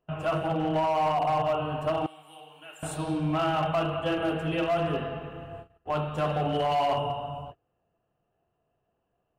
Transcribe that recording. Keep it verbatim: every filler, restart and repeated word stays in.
اتقوا الله ولتنظر نفس ما قدمت لغد واتقوا الله